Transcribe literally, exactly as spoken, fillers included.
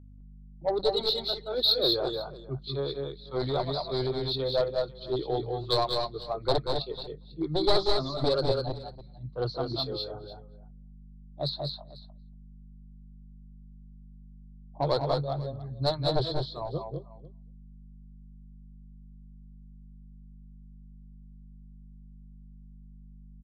Ama bu dediğim şey mesela şey ya, yani Türkçe söylüyor ama söylediği şeylerden şey olduğu anlamda falan garip bir şey. şey. Bir yazsanız bir ara denedim. Enteresan bir şey yani. Neyse. Ha bak bak, ne, ne düşünüyorsun oğlum?